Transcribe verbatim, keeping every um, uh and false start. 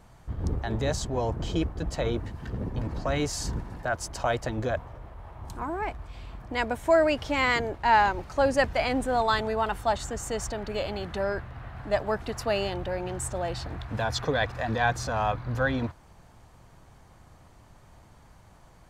And this will keep the tape in place. That's tight and good. All right. Now before we can um, close up the ends of the line, we want to flush the system to get any dirt that worked its way in during installation. That's correct, and that's uh, very important.